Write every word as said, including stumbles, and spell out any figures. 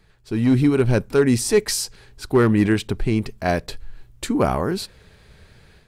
So you, he would have had thirty-six square meters to paint at two hours.